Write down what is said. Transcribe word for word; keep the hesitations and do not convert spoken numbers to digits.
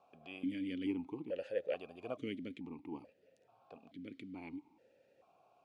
di ñaan yàlla yërëm ko yàlla xaree ko àjjana ji gën a ko ci barki borom Tuubaa tam ci barki baayam